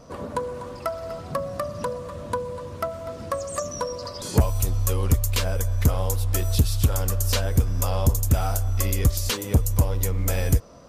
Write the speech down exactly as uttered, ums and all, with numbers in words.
Walking through the catacombs, bitches trying to tag along. Dot E X E up on your man.